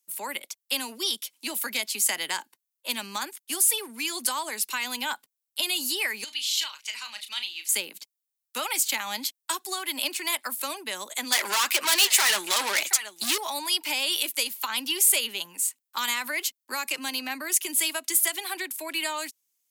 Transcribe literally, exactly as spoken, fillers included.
afford it. In a week, you'll forget you set it up. In a month, you'll see real dollars piling up. In a year, you'll be shocked at how much money you've saved. Bonus challenge, upload an internet or phone bill and let Rocket Money try to lower it. You only pay if they find you savings. On average, Rocket Money members can save up to seven hundred forty dollars